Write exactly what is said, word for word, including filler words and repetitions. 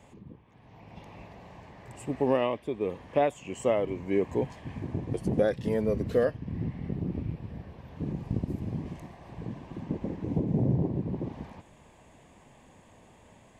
Swoop around to the passenger side of the vehicle. That's the back end of the car.